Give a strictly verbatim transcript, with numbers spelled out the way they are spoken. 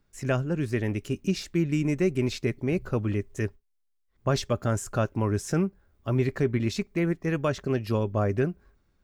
silahlar üzerindeki işbirliğini de genişletmeyi kabul etti. Başbakan Scott Morrison, Amerika Birleşik Devletleri Başkanı Joe Biden